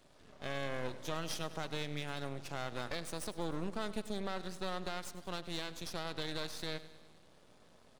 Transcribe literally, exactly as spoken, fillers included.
جانشون فدای میهنمون کردن. احساس غرور میکنم که توی این مدرسه دارم درس میخونم که یه همچین شهادایی داشته.